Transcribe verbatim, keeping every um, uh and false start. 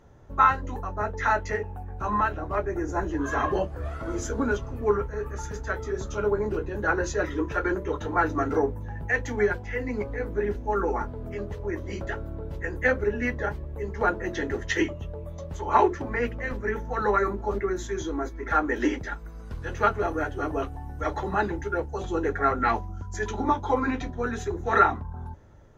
Bantu abathathe amandla babeke ezandleni zabo. Sekunesikhubulo esisithathile sithole kwenye indoda endala esiyadlula emhlabeni uDoctor Myles Munroe ethi we are turning every follower into a leader and every leader into an agent of change. So how to make every follower yomkhonto wesizwe must become a leader. That's what we are, we are, we are commanding to the forces on the ground now. Sithi kuma community policing forum